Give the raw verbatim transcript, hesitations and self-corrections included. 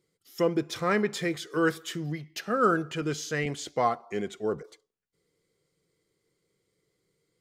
from the time it takes Earth to return to the same spot in its orbit.